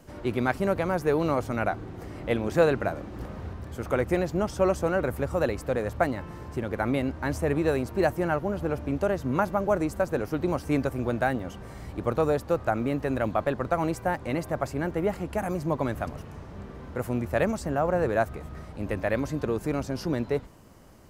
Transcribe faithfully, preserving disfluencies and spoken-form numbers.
y que imagino que a más de uno os sonará: el Museo del Prado. Sus colecciones no solo son el reflejo de la historia de España, sino que también han servido de inspiración a algunos de los pintores más vanguardistas de los últimos ciento cincuenta años. Y por todo esto también tendrá un papel protagonista en este apasionante viaje que ahora mismo comenzamos. Profundizaremos en la obra de Velázquez, intentaremos introducirnos en su mente